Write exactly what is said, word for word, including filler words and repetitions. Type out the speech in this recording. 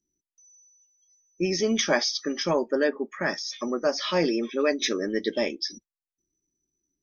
These interests controlled the local press and were thus highly influential in the debate.